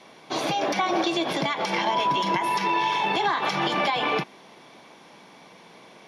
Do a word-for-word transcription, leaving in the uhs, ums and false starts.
先端技術が使われています。では一体